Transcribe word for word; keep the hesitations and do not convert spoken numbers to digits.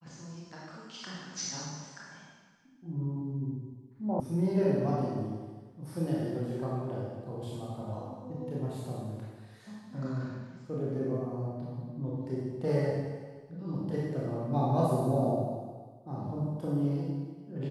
そういった空気感が違うんですかね。うん。まあ、踏み入れるまでに船でよじかんぐらい鹿児島から行ってましたんで、そんなかかえーるんですね。それでバーっと乗って行って、乗って行ったら、まあ、まずもう、あの、本当に